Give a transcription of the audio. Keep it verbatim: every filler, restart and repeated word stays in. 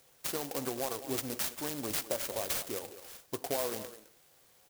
Film underwater was an extremely specialized skill, requiring